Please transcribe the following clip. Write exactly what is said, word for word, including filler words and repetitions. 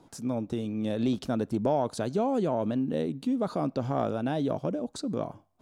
någonting liknande tillbaka. Så här, ja, ja, men gud vad skönt att höra. Nej, jag har det också bra.